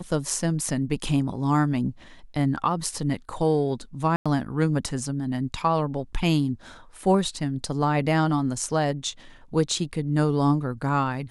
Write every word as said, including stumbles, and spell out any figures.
health of Simpson became alarming. An obstinate cold, violent rheumatism, and intolerable pain forced him to lie down on the sledge, which he could no longer guide.